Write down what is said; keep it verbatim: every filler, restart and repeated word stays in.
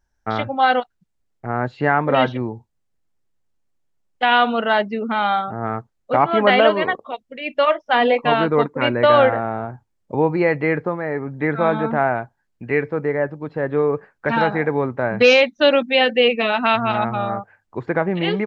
अक्षय हाँ। कुमार होता हाँ, श्याम है, पूरे राजू। श्याम और राजू, हाँ। हाँ। उसमें काफी वो डायलॉग है ना, मतलब। खोपड़ी तोड़ साले का, खोपड़ी तोड़ खोपड़ी साले का। तोड़। वो भी है डेढ़ सौ में, डेढ़ सौ वाला जो हाँ था। डेढ़ सौ देगा ऐसा कुछ है जो कचरा सेठ हाँ, बोलता है। डेढ़ सौ रुपया देगा, हाँ हाँ हाँ हाँ। हाँ। उससे काफी अरे मीम भी